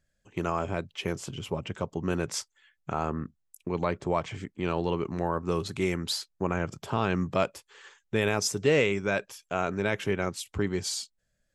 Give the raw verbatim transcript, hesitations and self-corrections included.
you know, I've had a chance to just watch a couple minutes. Um, would like to watch, you know, a little bit more of those games when I have the time. But they announced today that, uh, and they'd actually announced previous